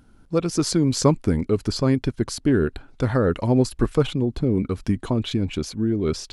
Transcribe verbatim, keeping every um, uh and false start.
Let us assume something of the scientific spirit, the hard, almost professional tone of the conscientious realist.